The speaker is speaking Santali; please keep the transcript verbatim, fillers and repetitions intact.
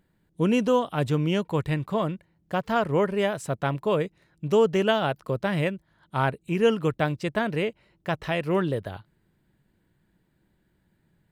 ᱩᱱᱤ ᱫᱚ ᱟᱸᱡᱚᱢᱤᱭᱟᱹ ᱠᱚᱴᱷᱮᱱ ᱠᱷᱚᱱ ᱠᱟᱛᱷᱟ ᱨᱚᱲ ᱨᱮᱭᱟᱜ ᱥᱟᱛᱟᱢ ᱠᱚᱭ ᱫᱳᱼᱫᱮᱞᱟ ᱟᱫ ᱠᱚ ᱛᱟᱦᱮᱸᱫ ᱟᱨ ᱤᱨᱟᱹᱞ ᱜᱚᱴᱟᱝ ᱪᱮᱛᱟᱱ ᱨᱮ ᱠᱟᱛᱷᱟᱭ ᱨᱚᱲ ᱞᱮᱫᱟ ᱾